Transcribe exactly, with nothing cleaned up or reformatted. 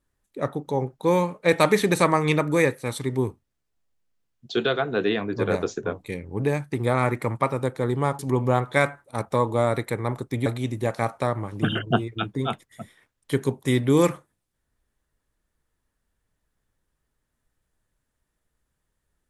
Aku kongko, eh tapi sudah sama nginap gue ya seratus ribu. Sudah kan tadi yang tujuh Udah, ratus itu. oke. Udah, tinggal hari keempat atau kelima sebelum berangkat. Atau gua hari keenam, ketujuh lagi di Jakarta. Mandi-mandi, penting cukup tidur.